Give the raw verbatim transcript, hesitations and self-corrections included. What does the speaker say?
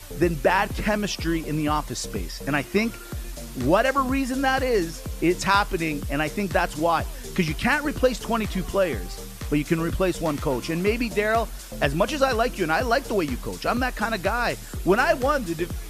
than bad chemistry in the office space. And I think whatever reason that is, it's happening. And I think that's why. Because you can't replace twenty-two players, but you can replace one coach. And maybe, Daryl, as much as I like you, and I like the way you coach, I'm that kind of guy. When I won the